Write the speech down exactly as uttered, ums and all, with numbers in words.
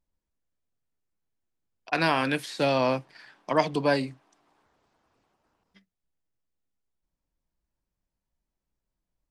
انا نفسي اروح دبي.